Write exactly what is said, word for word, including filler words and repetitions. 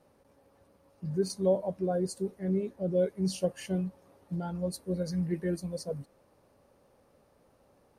This law applies to any other instruction manuals possessing details on the subject.